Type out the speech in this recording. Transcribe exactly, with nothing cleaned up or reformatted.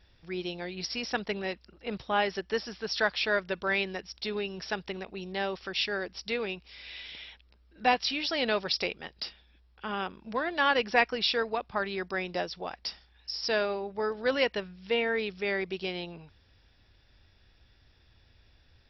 reading, or you see something that implies that this is the structure of the brain that's doing something that we know for sure it's doing, that's usually an overstatement. Um, we're not exactly sure what part of your brain does what. So we're really at the very, very beginning